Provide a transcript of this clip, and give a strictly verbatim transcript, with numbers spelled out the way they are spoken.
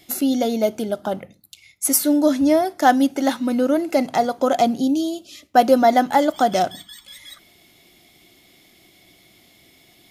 fi lailatul qadr. Sesungguhnya kami telah menurunkan Al-Quran ini pada malam Al-Qadar.